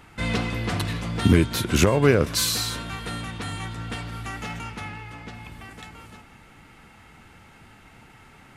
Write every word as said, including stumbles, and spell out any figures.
mit Jean Wertz.